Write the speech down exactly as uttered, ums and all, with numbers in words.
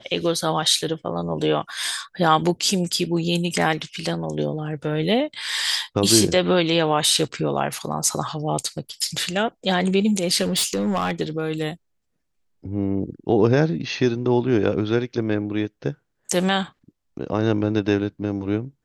ego savaşları falan oluyor. Ya bu kim ki, bu yeni geldi falan oluyorlar böyle. İşi Tabii. de böyle yavaş yapıyorlar falan sana hava atmak için falan. Yani benim de yaşamışlığım vardır böyle. Hmm, o her iş yerinde oluyor ya. Özellikle memuriyette. Değil mi? Aynen ben de devlet memuruyum.